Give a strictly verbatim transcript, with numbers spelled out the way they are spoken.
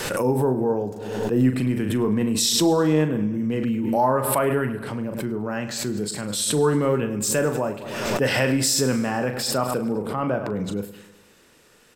overworld that you can either do a mini story in, and maybe you are a fighter and you're coming up through the ranks through this kind of story mode, and instead of like the heavy cinematic stuff that Mortal Kombat brings with,